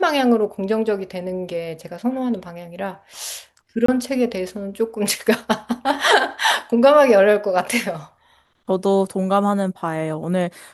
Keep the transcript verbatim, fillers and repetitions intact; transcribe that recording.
방향으로 긍정적이 되는 게 제가 선호하는 방향이라 그런 책에 대해서는 조금 제가 공감하기 어려울 것 같아요. 저도 동감하는 바예요. 오늘